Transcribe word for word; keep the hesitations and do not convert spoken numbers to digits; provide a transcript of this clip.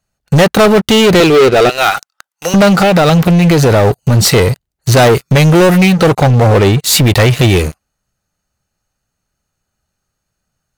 Netravati railway दालांआ मुंदांखा दालांफोरनि गेजेराव मोनसे जाय मेंगलरनि दरखं महरै सिबिथाय होयो।